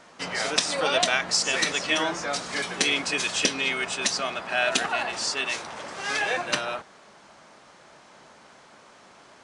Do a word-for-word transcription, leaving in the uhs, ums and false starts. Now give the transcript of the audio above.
So this is for the back step of the kiln, leading to the chimney, which is on the pad where Danny's sitting. And, uh,